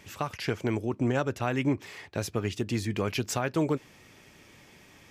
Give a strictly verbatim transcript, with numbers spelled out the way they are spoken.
Frachtschiffen im Roten Meer beteiligen. Das berichtet die Süddeutsche Zeitung.